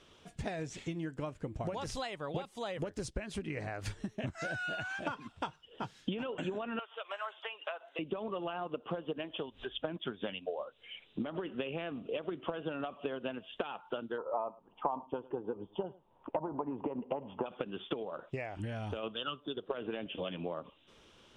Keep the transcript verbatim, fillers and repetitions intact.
Pez in your glove compartment. What, what flavor? What, what flavor? What dispenser do you have? you know, you want to know something interesting? Uh, they don't allow the presidential dispensers anymore. Remember, they have every president up there, then it stopped under uh, Trump just because it was just everybody's getting edged up in the store. Yeah, yeah. So they don't do the presidential anymore.